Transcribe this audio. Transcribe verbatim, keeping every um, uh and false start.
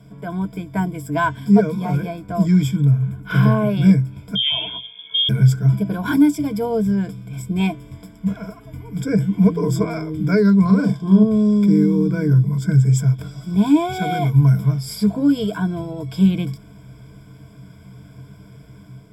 って思っていたんですが、まあ、いやいやいと優秀な方ですね。はい、じゃないですか。やっぱりお話が上手ですね。まあ、元そら大学のね、慶応大学の先生してはったからね、喋るのうまいよな。すごいあの経歴